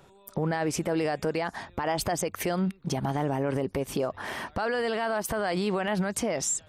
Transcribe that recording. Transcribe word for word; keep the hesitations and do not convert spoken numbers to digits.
una visita obligatoria para esta sección llamada El Valor del Pecio. Pablo Delgado ha estado allí. Buenas noches.